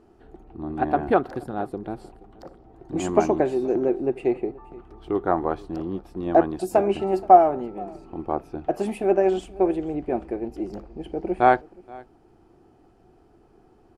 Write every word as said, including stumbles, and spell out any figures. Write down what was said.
No nie. A tam piątkę znalazłem raz. Musisz poszukać le le lepsiej. Szukam właśnie, nic nie ma. niestety. Czasami się nie spawni, więc... Pompacy. A coś mi się wydaje, że szybko będziemy mieli piątkę, więc easy. Wiesz, Piotruś? Tak, tak.